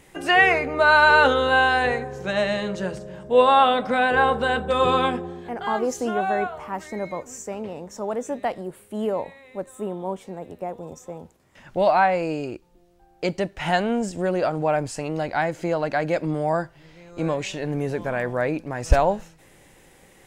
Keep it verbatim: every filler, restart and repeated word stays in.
Take my life and just walk right out that door. And obviously you're very passionate about singing. So what is it that you feel? What's the emotion that you get when you sing? Well, I, it depends really on what I'm singing. Like I feel like I get more emotion in the music that I write myself.